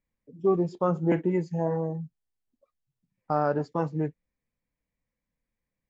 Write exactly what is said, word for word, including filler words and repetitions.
जो रिस्पॉन्सिबिलिटीज है। हाँ रिस्पॉन्सिबिलिटी।